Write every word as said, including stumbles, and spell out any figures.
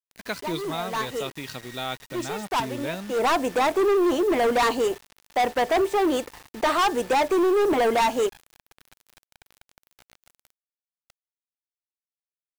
לקחתי יוזמה ויצרתי חבילה קטנה, तेरा विद्यार्थिनींनी मिळवले आहे तर प्रथम श्रेणीत दहा विद्यार्थिनींनी मिळवले आहे.